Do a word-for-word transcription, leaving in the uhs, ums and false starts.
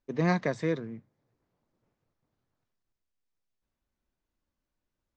que tengas que hacer.